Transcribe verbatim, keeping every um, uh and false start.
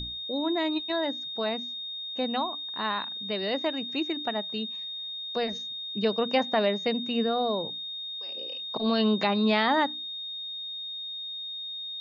un año después que no, ah, debió de ser difícil para ti, pues yo creo que hasta haber sentido eh, como engañada